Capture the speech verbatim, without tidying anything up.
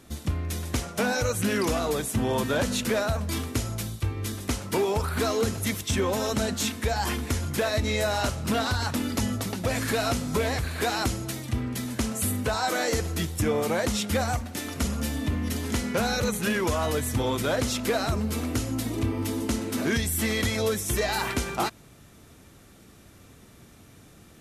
Разливалась водочка, охала девчоночка, да не одна. Бэха, бэха, старая пятерочка. Разливалась водочка, веселилась вся.